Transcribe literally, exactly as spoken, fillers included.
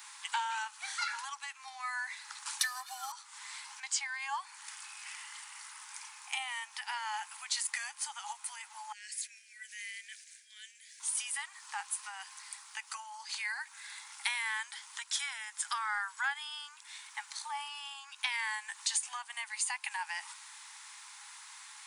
of a little bit more durable material, and uh, which is good, so that hopefully it will last more than one season. That's the, the goal here. And the kids are running and playing and just loving every second of it.